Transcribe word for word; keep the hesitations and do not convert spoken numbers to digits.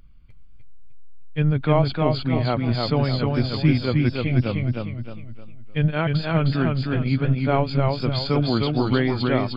In the Gospels we have the sowing of the seed of the kingdom. In Acts hundreds and even thousands of sowers were raised up.